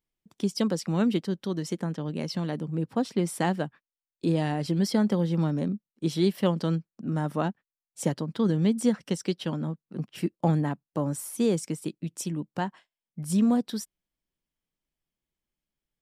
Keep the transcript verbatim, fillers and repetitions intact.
question parce que moi-même, j'étais autour de cette interrogation-là. Donc, mes proches le savent. Et euh, je me suis interrogée moi-même et j'ai fait entendre ma voix. C'est à ton tour de me dire qu'est-ce que tu en as, tu en as pensé. Est-ce que c'est utile ou pas? Dis-moi tout ça.